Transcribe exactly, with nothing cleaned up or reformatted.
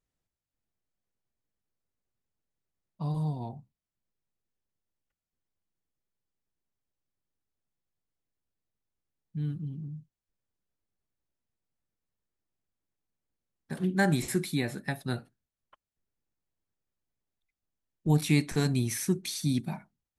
哦，嗯嗯嗯，那那你是 T 还是 F 呢？我觉得你是 T 吧。